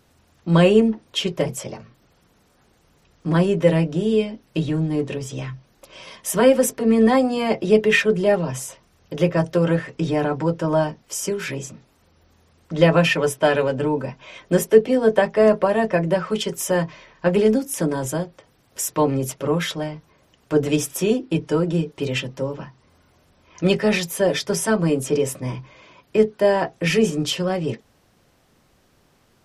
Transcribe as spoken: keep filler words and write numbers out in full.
Моим читателям. Мои дорогие юные друзья, свои воспоминания я пишу для вас, для которых я работала всю жизнь. Для вашего старого друга наступила такая пора, когда хочется оглянуться назад, вспомнить прошлое, подвести итоги пережитого. Мне кажется, что самое интересное — это жизнь человека.